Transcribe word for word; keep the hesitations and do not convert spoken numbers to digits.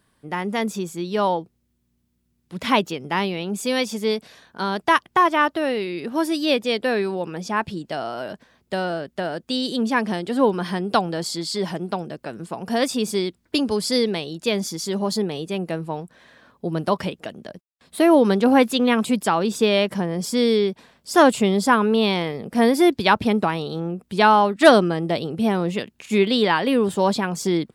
简单，但其实又不太简单的原因，是因为其实呃大大家对于或是业界对于我们虾皮的的的第一印象，可能就是我们很懂得时事，很懂得跟风。可是其实并不是每一件时事或是每一件跟风我们都可以跟的，所以我们就会尽量去找一些可能是社群上面可能是比较偏短影音、比较热门的影片。我举例啦，例如说像是